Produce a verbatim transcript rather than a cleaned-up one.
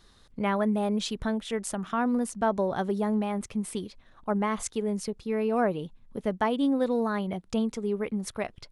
Now and then she punctured some harmless bubble of a young man's conceit or masculine superiority with a biting little line of daintily written script.